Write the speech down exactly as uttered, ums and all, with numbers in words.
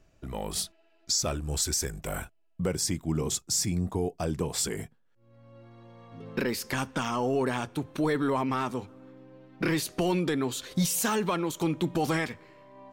Salmos, Salmo sesenta, versículos cinco al doce. Rescata ahora a tu pueblo amado. Respóndenos y sálvanos con tu poder.